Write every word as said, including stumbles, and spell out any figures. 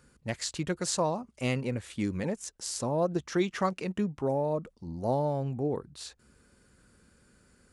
Next, he took a saw and in a few minutes sawed the tree trunk into broad, long boards.